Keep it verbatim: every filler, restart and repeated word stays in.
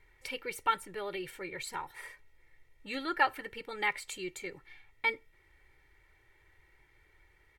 take responsibility for yourself. You look out for the people next to you too. And